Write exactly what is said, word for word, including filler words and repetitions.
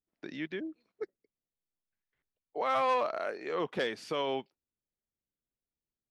that you do? Well, uh, okay, so